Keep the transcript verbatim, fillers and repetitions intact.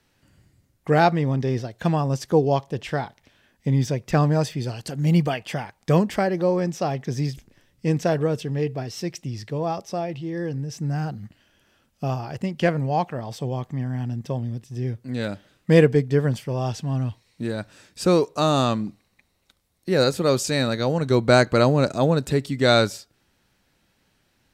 grabbed me one day. He's like, come on, let's go walk the track. And he's like telling me else. He's like, it's a mini bike track. Don't try to go inside because these inside ruts are made by sixties. Go outside here and this and that. And uh, I think Kevin Walker also walked me around and told me what to do. Yeah. Made a big difference for Last Mono. Yeah. So, um, yeah, that's what I was saying. Like, I want to go back, but I want to, I want to take you guys